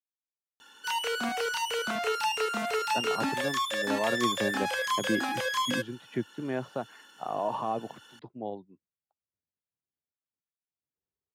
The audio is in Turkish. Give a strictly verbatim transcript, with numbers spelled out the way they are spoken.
Ben hatırlıyor musun böyle var mıydı senin de? Ya bir, bir üzüntü çöktü mü yoksa ah abi kurtulduk mu oldun?